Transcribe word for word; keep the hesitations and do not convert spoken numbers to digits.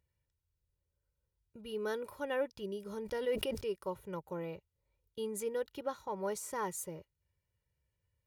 বিমানখন আৰু তিনি ঘণ্টালৈকে টে'ক অফ নকৰে। ইঞ্জিনত কিবা সমস্যা আছে।